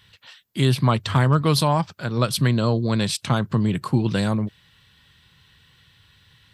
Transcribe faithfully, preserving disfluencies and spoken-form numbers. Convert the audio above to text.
is my timer goes off and lets me know when it's time for me to cool down.